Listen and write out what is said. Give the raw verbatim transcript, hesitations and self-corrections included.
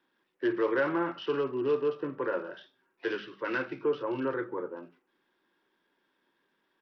El programa solo duró dos temporadas, pero sus fanáticos aún lo recuerdan.